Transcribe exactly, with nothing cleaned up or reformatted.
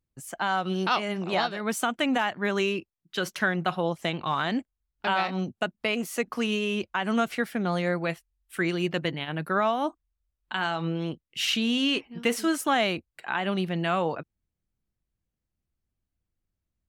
Um, oh, and yeah, there was something that really just turned the whole thing on. Okay. Um, but basically, I don't know if you're familiar with Freely the Banana Girl. Um, she, this was like, I don't even know,